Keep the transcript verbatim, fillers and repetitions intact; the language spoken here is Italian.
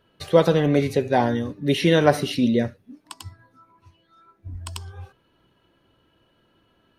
È situata nel Mediterraneo, vicino alla Sicilia.